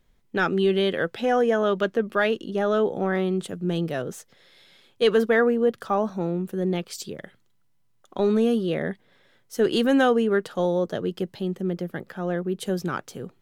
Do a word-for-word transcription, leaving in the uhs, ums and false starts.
Not muted or pale yellow, but the bright yellow-orange of mangoes. It was where we would call home for the next year. Only a year, so even though we were told that we could paint them a different color, we chose not to.